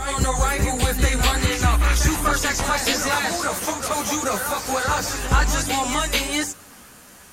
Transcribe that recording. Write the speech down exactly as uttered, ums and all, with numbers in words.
On the rifle if they running up. Shoot first, ask questions last. Who the fuck told you to fuck with us? I just want money. It's